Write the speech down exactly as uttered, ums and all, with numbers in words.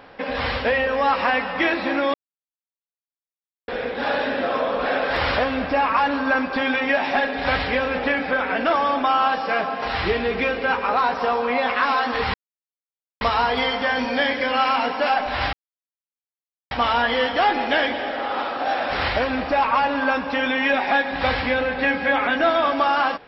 ايوه حق جنون انت علمت اللي يحبك يرتفع نوماسه ينقطع راسه ويعاند ما يدنق راسه ما يدنق انت علمت اللي يحبك يرتفع نوماسه